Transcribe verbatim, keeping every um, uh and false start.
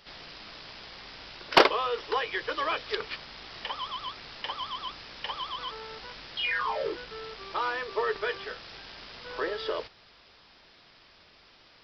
Buzz Lightyear to the rescue. Time for adventure. Press up.